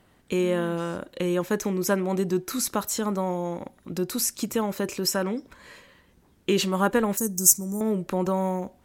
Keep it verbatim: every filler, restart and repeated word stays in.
Et, euh, et en fait, on nous a demandé de tous partir dans... de tous quitter en fait le salon. Et je me rappelle en fait de ce moment où pendant